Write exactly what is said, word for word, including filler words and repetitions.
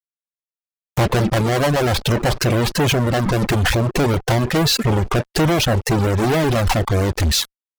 Acompañaba de las tropas terrestres un gran contingente de tanques, helicópteros, artillería y lanzacohetes.